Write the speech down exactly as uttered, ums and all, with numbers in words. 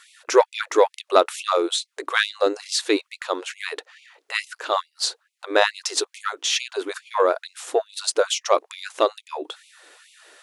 Drop by drop the blood flows, the ground under his feet becomes red. Death comes. The man at his approach shudders with horror and falls as though struck by a thunderbolt.